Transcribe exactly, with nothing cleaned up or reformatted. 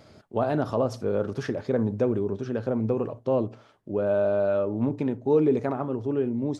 وانا خلاص في الرتوش الاخيره من الدوري والرتوش الاخيره من دوري الابطال و... وممكن كل اللي كان عمله طول الموسم